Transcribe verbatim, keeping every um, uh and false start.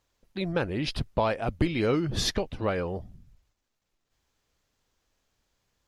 Managed by Abellio ScotRail.